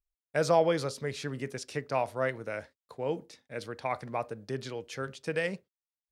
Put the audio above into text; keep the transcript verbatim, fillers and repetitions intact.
As always, let's make sure we get this kicked off right with a quote as we're talking about the digital church today.